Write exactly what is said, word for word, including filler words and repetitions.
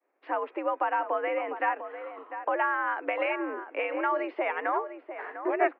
exhaustivo para poder entrar. Hola, Belén, eh, una odisea, ¿no? Buenas